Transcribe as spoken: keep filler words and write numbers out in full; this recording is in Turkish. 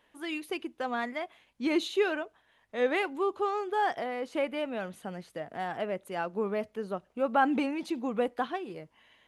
yüksek ihtimalle yaşıyorum. E, ve bu konuda e, şey diyemiyorum sana işte. E, evet ya gurbette zor. Yo ben benim için gurbet daha iyi.